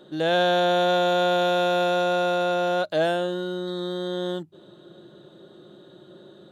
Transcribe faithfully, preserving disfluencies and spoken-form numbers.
لا أنت